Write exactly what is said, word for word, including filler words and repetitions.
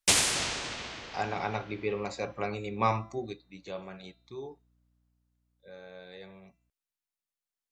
anak-anak di film Laskar Pelangi ini mampu gitu di zaman itu, eh, yang